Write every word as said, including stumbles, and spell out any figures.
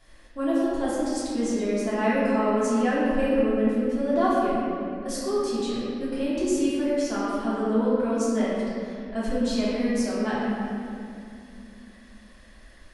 One of the pleasantest visitors that I recall was a young Quaker woman from Philadelphia, a school teacher who came to see for herself how the Lowell girls lived, of whom she had heard so much.